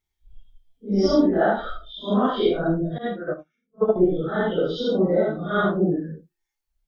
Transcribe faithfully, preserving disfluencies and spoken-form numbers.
Les ampullâtres sont marqués par une crête blanche, bordée de radios secondaires brun rouge.